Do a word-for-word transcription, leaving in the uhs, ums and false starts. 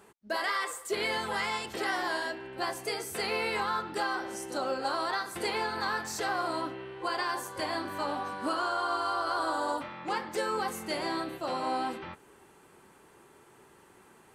But I still wake up, I still see your ghost. Oh Lord, I'm still not sure what I stand for. Oh, what do I stand for?